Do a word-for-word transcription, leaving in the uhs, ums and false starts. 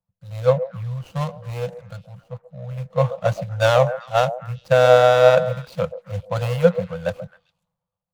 Emitido y uso de recursos públicos asignados a dicha dirección. Es por ello que con la